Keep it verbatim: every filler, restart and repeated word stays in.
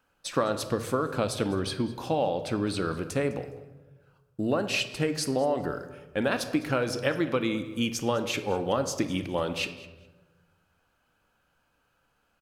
Restaurants prefer customers who call to reserve a table. Lunch takes longer, and that's because everybody eats lunch or wants to eat lunch